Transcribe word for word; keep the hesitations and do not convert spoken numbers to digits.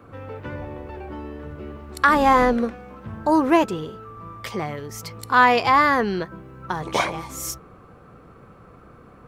I am already closed. I am a chest.